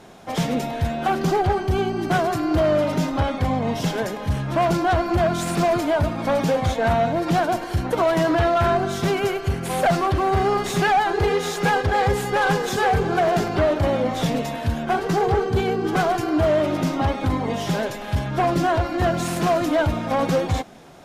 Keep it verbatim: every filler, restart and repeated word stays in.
Ako njima nema duše, ponavljaš svoja obećanja, tvoje me laži samo guše, ništa ne znače lepe reči. Ako njima nema duše, ponavljaš svoja obećanja.